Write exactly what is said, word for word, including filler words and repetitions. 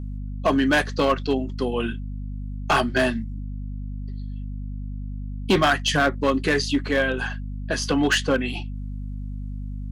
ami megtartónktól. Amen. Imádságban kezdjük el ezt a mostani